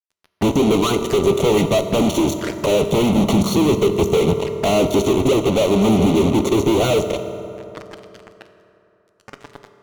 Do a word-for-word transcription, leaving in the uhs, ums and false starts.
within the ranks of the Tory backbenchers uh, to even consider such a thing, uh, just to think about removing him, because he has